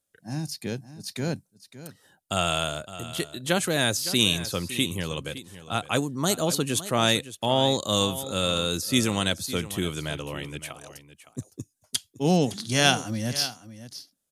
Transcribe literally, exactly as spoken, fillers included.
That's good. That's good. That's good. Uh, uh, J- Joshua asked scene, so I'm cheating here a little bit. Uh, I would might also just try all of uh, season one, episode two of The Mandalorian, The Child. Oh yeah, I mean that's. I mean that's.